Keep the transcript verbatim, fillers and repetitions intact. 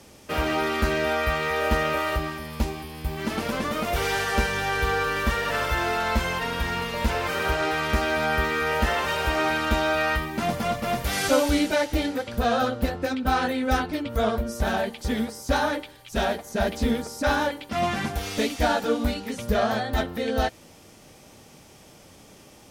So we back in the club, get them body rocking from side to side, side, side to side. Thank God the week is done, I feel like